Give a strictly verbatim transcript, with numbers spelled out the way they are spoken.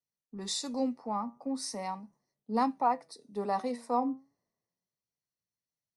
Le second point concerne l'impact de la réforme